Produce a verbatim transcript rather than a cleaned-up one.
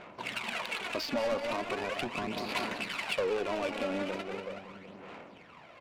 A smaller pump would have two pumps, so I really don't like doing it.